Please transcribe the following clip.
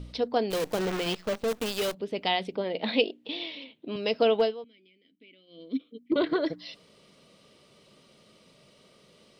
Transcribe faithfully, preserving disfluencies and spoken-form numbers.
De hecho, cuando, cuando me dijo Sofi, yo puse cara así como de, ay, mejor vuelvo mañana, pero